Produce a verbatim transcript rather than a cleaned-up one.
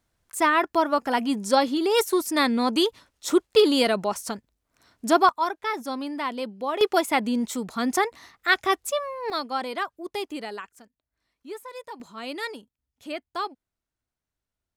चाडपर्वका लागि जहिल्यै सूचना नदिई छुट्टी लिएर बस्छन्। जब अर्का जमिनदारले बढी पैसा दिन्छु भन्छन्, आँखा चिम्म गरेर उतैतिर लाग्छन्। यसरी त भएन नि, खेद त